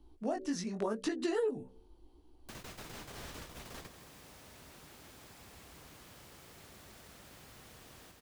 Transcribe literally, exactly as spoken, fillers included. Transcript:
What does he want to do?